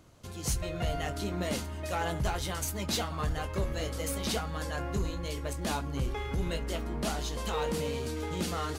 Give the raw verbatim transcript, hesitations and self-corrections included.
Կիսվի մենակի մեջ, կարանք դաժանցնենք ժամանակով է, տեսնեն ժամանակ դու իներ, բայց լավն էր, ու մեկտեղ դու դաժը թարմ էր, հիմա